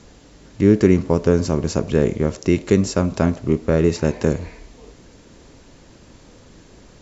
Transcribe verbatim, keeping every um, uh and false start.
due to the importance of the subject you have taken some time to prepare this letter